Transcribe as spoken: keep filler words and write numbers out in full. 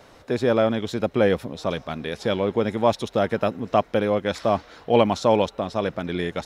Ei siellä ole niin sitä playoff-salibändiä. Siellä oli kuitenkin vastustaja, ketä tappeli oikeastaan olemassaolostaan salibändiliigasta.